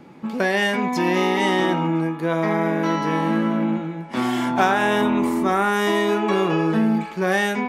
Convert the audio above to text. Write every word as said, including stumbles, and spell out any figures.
Plant in the garden, I'm finally planted.